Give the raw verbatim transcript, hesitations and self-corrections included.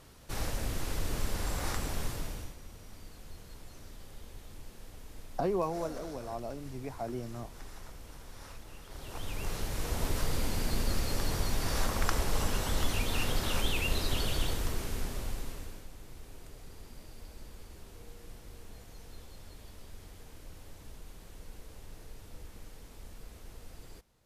ايوه هو الاول على اي ام دي بي حاليا. اه